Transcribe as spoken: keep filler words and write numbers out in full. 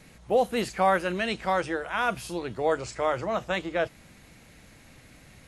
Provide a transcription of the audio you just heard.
Both these cars and many cars here are absolutely gorgeous cars. I want to thank you guys.